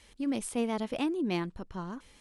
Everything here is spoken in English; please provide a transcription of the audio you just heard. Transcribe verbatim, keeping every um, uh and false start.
You may say that of any man, Papa.